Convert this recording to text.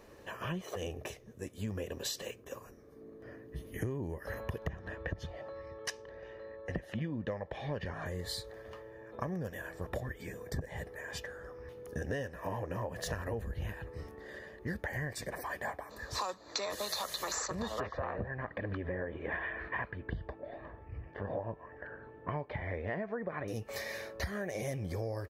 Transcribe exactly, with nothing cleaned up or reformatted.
Now, I think that you made a mistake, Dylan. You are going to put down that pencil. And if you don't apologize, I'm going to report you to the headmaster. And then, oh no, it's not over yet. Your parents are going to find out about this. How dare they talk to my son like that? They're not going to be very uh, happy people for long. Okay, everybody, turn in your